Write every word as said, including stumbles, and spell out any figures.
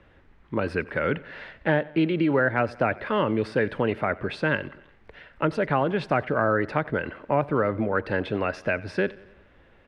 my zip code, at A D D warehouse dot com, you'll save twenty-five percent. I'm psychologist Doctor Ari Tuckman, author of More Attention, Less Deficit,